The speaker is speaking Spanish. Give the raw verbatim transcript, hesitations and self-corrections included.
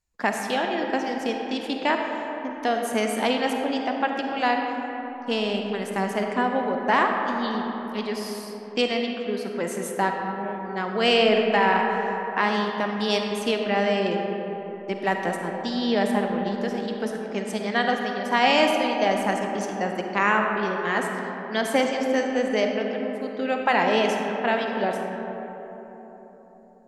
educación y educación científica. Entonces hay una escuelita en particular que, bueno, está cerca de Bogotá y ellos tienen incluso, pues está como una huerta, hay también siembra de, de plantas nativas, arbolitos, y pues como que enseñan a los niños a eso y les hacen visitas de campo y demás. No sé si ustedes desde de pronto en un futuro para eso, ¿no? Para vincularse.